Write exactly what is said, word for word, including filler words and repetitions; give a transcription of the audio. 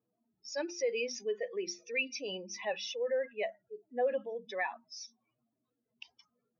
Some cities with at least three teams have shorter yet notable droughts.